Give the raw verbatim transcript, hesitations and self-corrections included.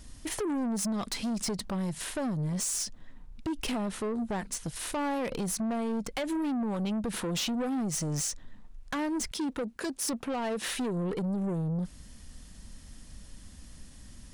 If the room is not heated by a furnace, be careful that the fire is made every morning before she rises, and keep a good supply of fuel in the room.